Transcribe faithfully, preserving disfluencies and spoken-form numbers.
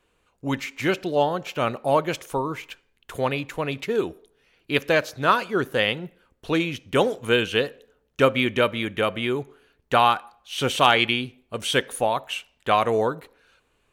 which just launched on August first, twenty twenty-two. If that's not your thing, please don't visit w w w dot society of sick fucks dot org.